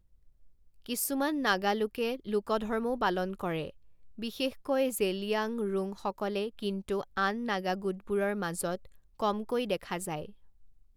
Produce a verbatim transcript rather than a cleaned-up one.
কিছুমান নাগা লোকে লোকধৰ্মও পালন কৰে, বিশেষকৈ জেলিয়াংৰোঙসকলে, কিন্তু আন নাগা গোটবোৰৰ মাজত কমকৈ দেখা যায়।